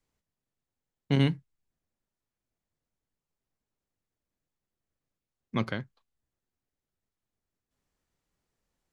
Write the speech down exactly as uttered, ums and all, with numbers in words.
Uhum. Ok.